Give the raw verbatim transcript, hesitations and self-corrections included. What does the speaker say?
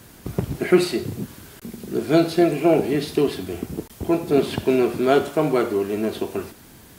الحسي خمسة وعشرين جونفي ستة وسبعين كنت نسكن في معتقة مبعد ولينا سوق الفيل.